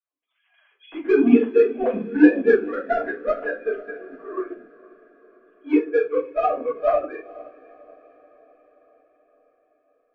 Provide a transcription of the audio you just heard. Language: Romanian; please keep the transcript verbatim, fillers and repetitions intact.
Și când este complet dezbrăcat de toate aceste lucruri, este total, total de